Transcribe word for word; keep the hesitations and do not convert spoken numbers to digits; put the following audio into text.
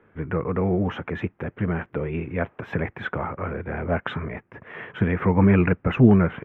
då, då orsaken sitter primärt då i hjärtats elektriska äh, verksamhet. Så det är fråga om äldre personer